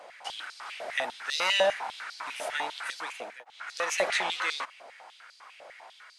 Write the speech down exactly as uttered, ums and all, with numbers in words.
And there you find everything. That is actually the